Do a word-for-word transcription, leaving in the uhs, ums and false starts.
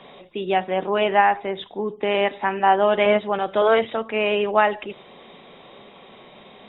sillas de ruedas, scooters, andadores, bueno, todo eso que igual quizás